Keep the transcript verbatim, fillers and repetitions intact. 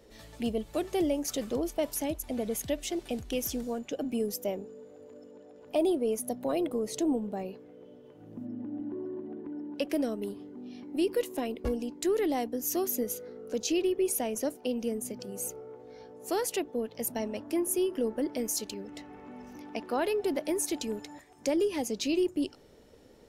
We will put the links to those websites in the description in case you want to abuse them. Anyways, the point goes to Mumbai. Economy. We could find only two reliable sources for G D P size of Indian cities. First report is by McKinsey Global Institute. According to the institute, Delhi has a G D P